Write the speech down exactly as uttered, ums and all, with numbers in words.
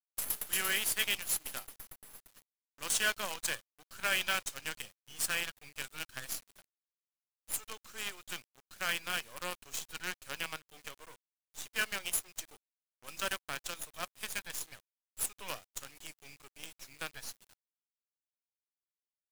브이오에이 세계뉴스입니다. 러시아가 어제 우크라이나 전역에 미사일 공격을 가했습니다. 수도 크이우 등 우크라이나 여러 도시들을 겨냥한 공격으로 십여 명이 숨지고 원자력 발전소가 폐쇄됐으며 수도와 전기 공급이 중단됐습니다.